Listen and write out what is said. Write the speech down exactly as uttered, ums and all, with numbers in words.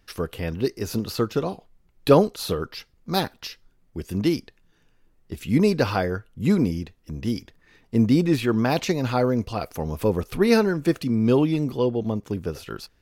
for a candidate isn't to search at all. Don't search, match with Indeed. If you need to hire, you need Indeed. Indeed is your matching and hiring platform with over three hundred fifty million global monthly visitors.